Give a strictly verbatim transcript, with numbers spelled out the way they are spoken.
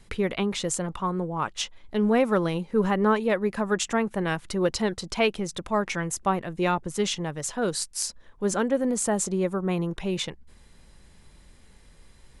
appeared anxious and upon the watch, and Waverley, who had not yet recovered strength enough to attempt to take his departure in spite of the opposition of his hosts, was under the necessity of remaining patient.